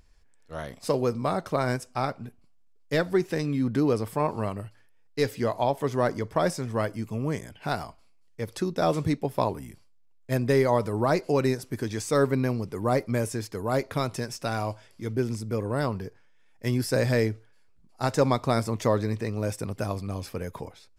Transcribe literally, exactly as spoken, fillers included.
Right. So with my clients, I everything you do as a front runner, if your offer's right, your pricing's right, you can win. How? If two thousand people follow you and they are the right audience because you're serving them with the right message, the right content style, your business is built around it, and you say, hey, I tell my clients don't charge anything less than one thousand dollars for their course.